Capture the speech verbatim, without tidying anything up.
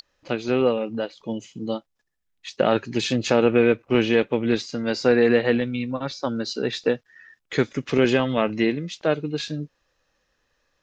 avantajları da var ders konusunda. İşte arkadaşın çağırıp eve proje yapabilirsin vesaire. Hele hele mimarsan mesela işte köprü projem var diyelim. İşte arkadaşın